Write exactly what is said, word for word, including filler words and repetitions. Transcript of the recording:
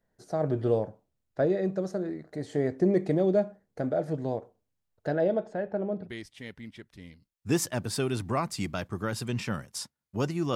السعر بالدولار. فهي انت مثلا كش- التن الكيماوي ده كان ب ألف دولار، كان ايامك ساعتها لما انت Base championship team. This episode is brought to you by Progressive Insurance. Whether you love